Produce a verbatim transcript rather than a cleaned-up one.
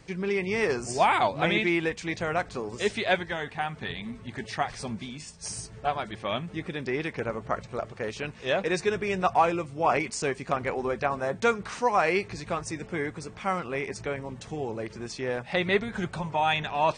million years. Wow. Maybe I mean, literally pterodactyls. If you ever go camping, you could track some beasts. That might be fun. You could indeed. It could have a practical application. Yeah. It is going to be in the Isle of Wight, so if you can't get all the way down there, don't cry because you can't see the poo, because apparently it's going on tour later this year. Hey, maybe we could combine our